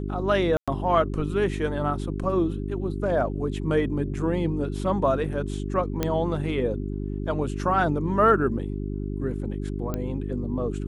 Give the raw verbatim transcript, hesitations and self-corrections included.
I lay in a hard position, and I suppose it was that which made me dream that somebody had struck me on the head and was trying to murder me, Griffin explained in the most